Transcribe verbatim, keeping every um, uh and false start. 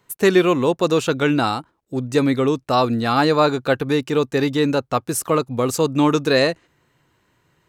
ವ್ಯವಸ್ಥೆಲಿರೋ ಲೋಪದೋಷಗಳ್ನ ಉದ್ಯಮಿಗಳು ತಾವ್ ನ್ಯಾಯವಾಗ್ ಕಟ್ಬೇಕಿರೋ ತೆರಿಗೆಯಿಂದ ತಪ್ಪಿಸ್ಕೊಳಕ್ ಬಳ್ಸೋದ್ ನೋಡುದ್ರೆ